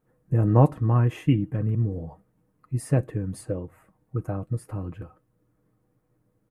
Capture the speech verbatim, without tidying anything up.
"They're not my sheep any more," he said to himself without nostalgia.